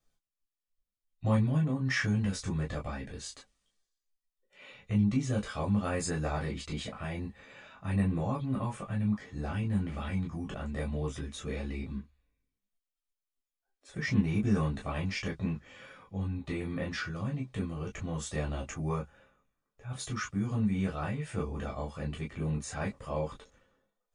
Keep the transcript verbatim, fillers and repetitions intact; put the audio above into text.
Moin Moin und schön, dass du mit dabei bist. In dieser Traumreise lade ich dich ein, einen Morgen auf einem kleinen Weingut an der Mosel zu erleben. Zwischen Nebel und Weinstöcken und dem entschleunigten Rhythmus der Natur darfst du spüren, wie Reife oder auch Entwicklung Zeit braucht,